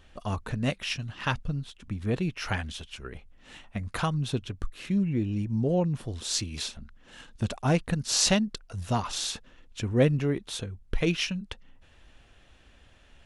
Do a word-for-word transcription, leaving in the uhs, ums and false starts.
Our connection happens to be very transitory and comes at a peculiarly mournful season, that I consent thus to render it so patient